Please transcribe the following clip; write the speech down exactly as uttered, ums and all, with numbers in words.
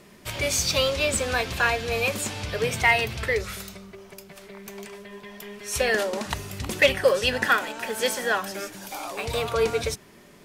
If this changes in like five minutes, at least I had proof. So, it's pretty cool. Leave a comment, because this is awesome. I can't believe it just...